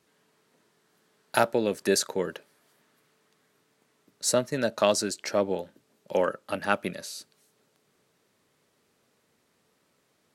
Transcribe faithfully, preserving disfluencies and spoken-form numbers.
Apple of discord. Something that causes trouble or unhappiness.